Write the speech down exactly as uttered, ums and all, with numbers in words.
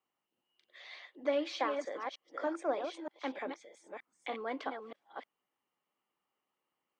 They shouted consolation and promises, and went off.